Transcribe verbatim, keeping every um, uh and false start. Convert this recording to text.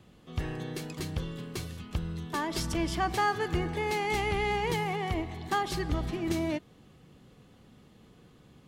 আসছে শতাব্দীতে আসবো ফিরে।